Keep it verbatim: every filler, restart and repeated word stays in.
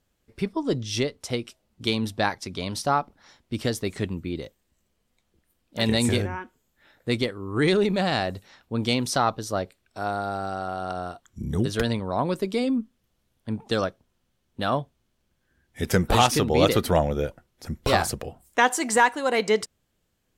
People legit take games back to GameStop because they couldn't beat it. And then get that. They get really mad when GameStop is like, uh, nope. Is there anything wrong with the game? And they're like, no. It's impossible. That's it. What's wrong with it. It's impossible. Yeah. That's exactly what I did